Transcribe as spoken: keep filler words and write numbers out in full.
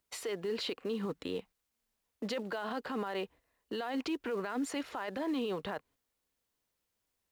سے دل شکنی ہوتی ہے جب گاہک ہمارے لائلٹی پروگرام سے فائدہ نہیں اٹھاتے۔